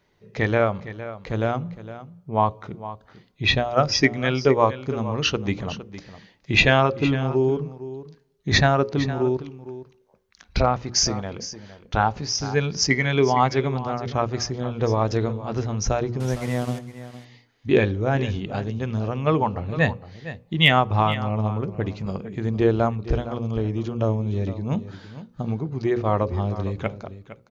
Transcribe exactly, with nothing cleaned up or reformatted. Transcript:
കലാം കലാം വാക്ക് ഇഷാറ സിഗ്നലിന്റെ വാക്ക് നമ്മൾ ശ്രദ്ധിക്കണം. ഇഷാറത്തുൽ മുറൂർ ഇഷാറത്തുൽ മുറൂർ traffic signal. Traffic signal signal വാചകം എന്താണ്? ട്രാഫിക് സിഗ്നലിന്റെ വാചകം അത് സംസാരിക്കുന്നത് എങ്ങനെയാണ്? ബി അൽവാനിഹി, അതിന്റെ നിറങ്ങൾ കൊണ്ടാണ് അല്ലേ? ഇനി ആ ഭാഗങ്ങളാണ് നമ്മൾ പഠിക്കുന്നത്. ഇതിന്റെ എല്ലാം ഉത്തരങ്ങൾ നിങ്ങൾ എഴുതിയിട്ടുണ്ടാവുമെന്ന് വിചാരിക്കുന്നു. നമുക്ക് പുതിയ പാഠഭാഗത്തിലേക്ക് കടക്കാം.